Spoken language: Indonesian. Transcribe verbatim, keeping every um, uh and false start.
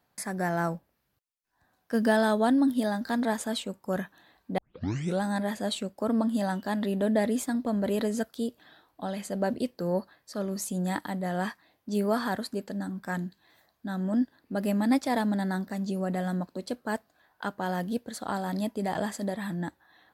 rasa galau. Kegalauan menghilangkan rasa syukur, dan kehilangan rasa syukur menghilangkan ridho dari Sang Pemberi rezeki. Oleh sebab itu, solusinya adalah jiwa harus ditenangkan. Namun, bagaimana cara menenangkan jiwa dalam waktu cepat? Apalagi persoalannya tidaklah sederhana.